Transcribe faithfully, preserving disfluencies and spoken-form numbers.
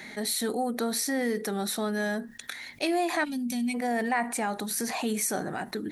的食物都是怎么说呢？因为他们的那个辣椒都是黑色的嘛，对不对？